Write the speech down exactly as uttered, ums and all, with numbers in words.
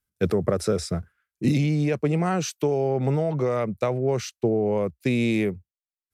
этого процесса. И я понимаю, что много того, что ты